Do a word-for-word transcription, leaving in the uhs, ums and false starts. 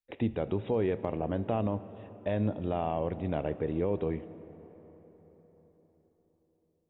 Elektita dufoje parlamentano en la ordinaraj periodoj.